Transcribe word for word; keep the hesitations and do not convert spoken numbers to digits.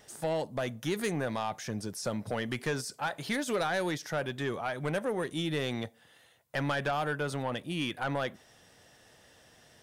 fault by giving them options at some point, because I, here's what I always try to do. I, whenever we're eating and my daughter doesn't want to eat, I'm like,